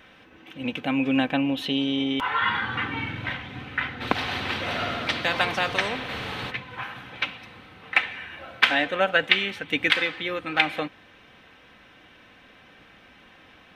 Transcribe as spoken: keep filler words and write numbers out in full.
Ini kita menggunakan musik. Datang satu. Nah itulah tadi sedikit review tentang sound.